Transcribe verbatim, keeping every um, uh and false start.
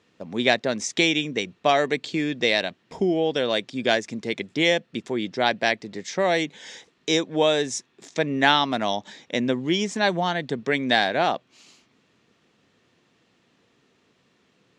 We got done skating. They barbecued. They had a pool. They're like, you guys can take a dip before you drive back to Detroit. It was phenomenal. And the reason I wanted to bring that up